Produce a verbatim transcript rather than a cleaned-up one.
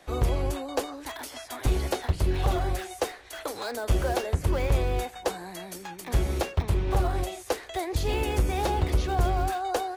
Ooh, I just want you to touch me. Boys, when a girl is with one, mm-mm. Boys, then she's in control.